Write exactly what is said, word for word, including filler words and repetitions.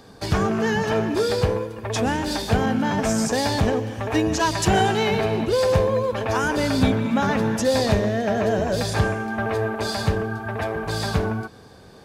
On the move, trying to find myself. Things are turning blue. I'm in my desk.